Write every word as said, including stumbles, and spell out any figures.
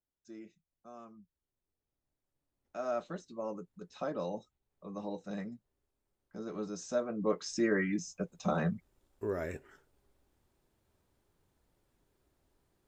See, um, uh, first of all, the, the title of the whole thing, because it was a seven book series at the time. Right.